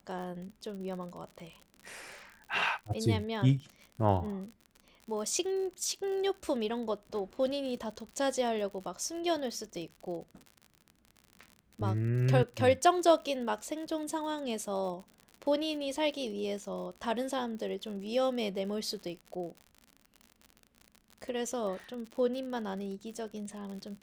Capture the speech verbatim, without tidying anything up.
약간 좀 위험한 것 같아. 맞지. 왜냐면 이, 어, 음, 뭐 식, 식료품 이런 것도 본인이 다 독차지하려고 막 숨겨놓을 수도 있고 막 음, 결, 결정적인 막 생존 상황에서 본인이 살기 위해서 다른 사람들을 좀 위험에 내몰 수도 있고 그래서 좀 본인만 아는 이기적인 사람은 좀